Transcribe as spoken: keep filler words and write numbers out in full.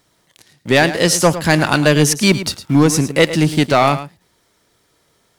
während es doch kein anderes gibt, nur sind etliche da,